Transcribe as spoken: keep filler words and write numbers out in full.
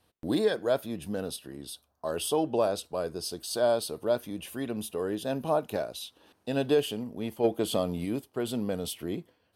We at Refuge Ministries are so blessed by the success of Refuge Freedom Stories and podcasts. In addition, we focus on youth prison ministry,